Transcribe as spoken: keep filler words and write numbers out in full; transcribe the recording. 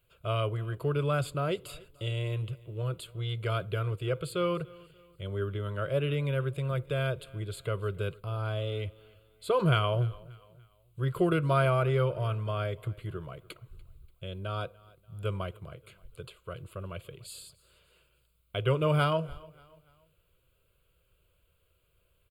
Uh, we recorded last night, and once we got done with the episode and we were doing our editing and everything like that, we discovered that I somehow recorded my audio on my computer mic and not the mic mic that's right in front of my face. I don't know how.